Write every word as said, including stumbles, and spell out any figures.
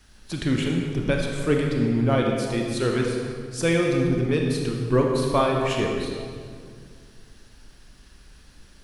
Constitution, the best frigate in the United States service, sailed into the midst of Broke's five ships.